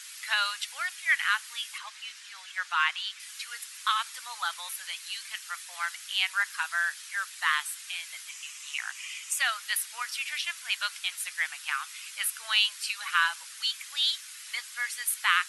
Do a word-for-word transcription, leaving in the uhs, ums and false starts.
coach, or if you're an athlete, help you fuel your body to its optimal level so that you can perform and recover your best in the new year. So the Sports Nutrition Playbook Instagram account is going to have weekly myth versus fact